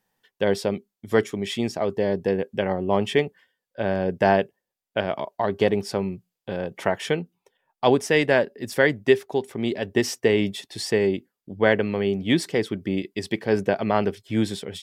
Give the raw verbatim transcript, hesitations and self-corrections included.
there are some virtual machines out there that, that are launching uh, that uh, are getting some uh, traction. I would say that it's very difficult for me at this stage to say where the main use case would be, is because the amount of users are